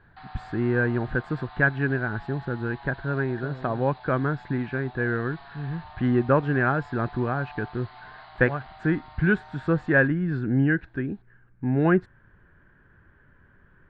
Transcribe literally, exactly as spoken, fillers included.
Puis euh, ils ont fait ça sur quatre générations, ça a duré quatre-vingts ans, savoir comment les gens étaient heureux. Mm-hmm. Puis d'ordre général, c'est l'entourage que t'as. Fait que, ouais. tu sais, plus tu socialises, mieux que t'es, moins tu...